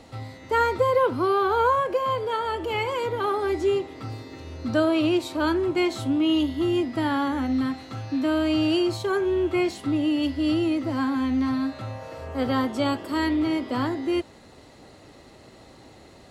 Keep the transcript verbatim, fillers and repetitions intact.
তাদের ভোগে লাগে রোজি দই সন্দেশ মিহিদানা, দই সন্দেশ মিহিদানা। রাজা খান দাদি